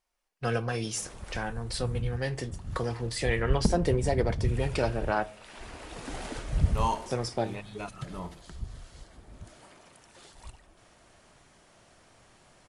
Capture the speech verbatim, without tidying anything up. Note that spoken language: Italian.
Non l'ho mai visto, cioè non so minimamente come funzioni, nonostante mi sa che partecipi anche alla Ferrari, No, se non sbaglio. nella... no.